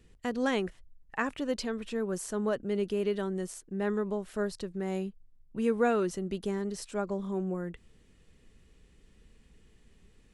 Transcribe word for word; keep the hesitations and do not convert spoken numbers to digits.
At length, after the temperature was somewhat mitigated on this memorable first of May, we arose and began to struggle homeward.